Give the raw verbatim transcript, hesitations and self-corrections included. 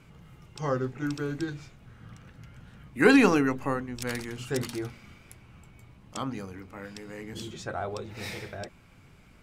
part of New Vegas. You're the only real part of New Vegas. Thank you. I'm the only real part of New Vegas. You just said I was. You can take it back.